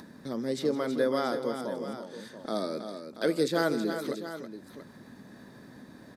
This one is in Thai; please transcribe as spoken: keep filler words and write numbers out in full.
ทำให้เชื่อมั่นได้ว่าตัวของแอปพลิเคชันหรือ